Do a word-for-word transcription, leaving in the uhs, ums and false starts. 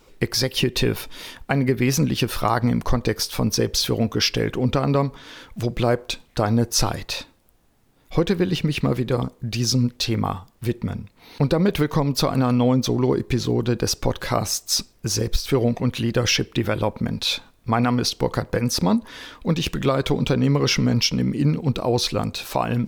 Executive einige wesentliche Fragen im Kontext von Selbstführung gestellt. Unter anderem, wo bleibt deine Zeit? Heute will ich mich mal wieder diesem Thema widmen. Und damit willkommen zu einer neuen Solo-Episode des Podcasts Selbstführung und Leadership Development. Mein Name ist Burkhard Benzmann und ich begleite unternehmerische Menschen im In- und Ausland, vor allem